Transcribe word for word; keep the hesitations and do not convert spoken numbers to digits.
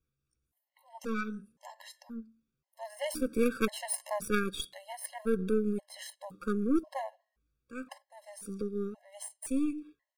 Так что, вот здесь вот я хочу сказать, что если вы думаете, что кому-то так повезло вести